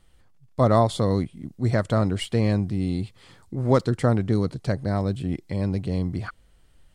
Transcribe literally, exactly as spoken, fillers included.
but also we have to understand the what they're trying to do with the technology and the game behind.